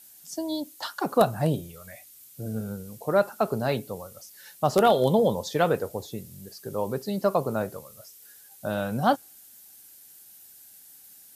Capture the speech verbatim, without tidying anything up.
別に高くはないよね。うん、これは高くないと思います。まあそれは各々調べてほしいんですけど、別に高くないと思います。うん、な